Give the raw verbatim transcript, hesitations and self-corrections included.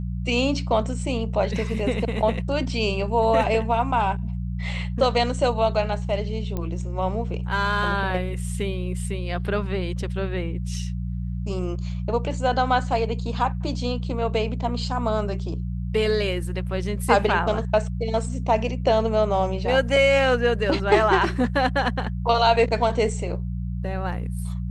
Sim, te conto sim, pode ter certeza que eu conto tudinho. Eu vou, eu vou amar. Tô vendo se eu vou agora nas férias de julho. Vamos ver. Como que vai. Ai, sim, sim, aproveite, aproveite. Sim. Eu vou precisar dar uma saída aqui rapidinho que o meu baby tá me chamando aqui. Beleza, depois a gente se Tá brincando fala. com as crianças e tá gritando meu nome Meu já. Deus, meu Deus, vai lá. Vou lá ver o que aconteceu. Até mais.